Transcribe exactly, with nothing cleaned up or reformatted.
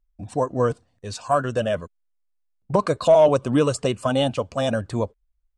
in Fort Worth is harder than ever. Book a call with the Real Estate Financial Planner to